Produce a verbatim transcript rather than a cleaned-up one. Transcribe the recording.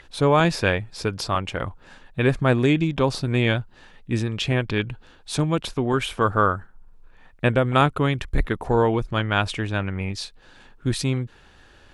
So I say, said Sancho, and if my lady Dulcinea is enchanted, so much the worse for her. And I'm not going to pick a quarrel with my master's enemies, who seem